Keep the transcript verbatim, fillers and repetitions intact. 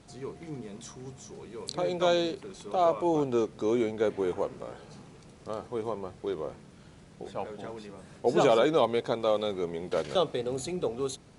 只有一年出左右。它应该大部分的隔源应该不会换吧？啊，会换吗？不会吧？我不晓得，因为我还没看到那个名单。像北农、新董都是。